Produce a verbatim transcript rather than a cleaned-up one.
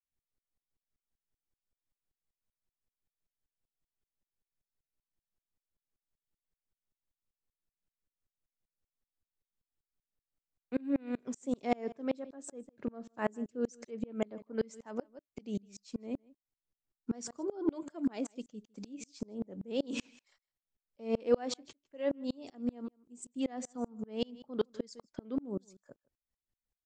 Uhum, sim, é, eu também já passei por uma fase em que eu escrevia melhor quando eu estava triste, né? Mas como eu nunca mais fiquei triste, né, ainda bem, é, eu acho que pra mim a minha inspiração vem quando eu tô escutando música.